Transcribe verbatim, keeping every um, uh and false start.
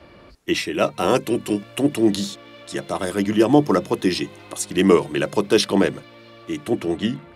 Et Sheila a un tonton, tonton Guy, qui apparaît régulièrement pour la protéger, parce qu'il est mort, mais la protège quand même. Et tonton Guy